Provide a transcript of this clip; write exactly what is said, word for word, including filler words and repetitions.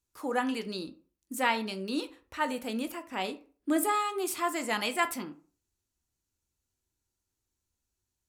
खौरां लिरनि जाय नोंनि फालिथायनि थाखाय मोजाङै साजायजानाय जाथों।